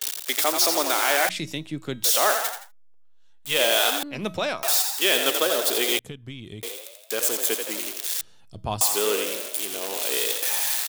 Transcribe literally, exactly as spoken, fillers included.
become someone that I actually think you could start. Yeah. In the playoffs. Yeah, in the playoffs. It, it could be. It definitely could be a possibility, you know. It,